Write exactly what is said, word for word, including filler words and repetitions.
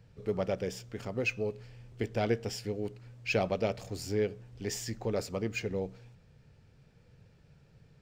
במדד ה-אס אנד פי חמש מאות ותעלה את הסבירות שהמדד חוזר לשיא כל הזמנים שלו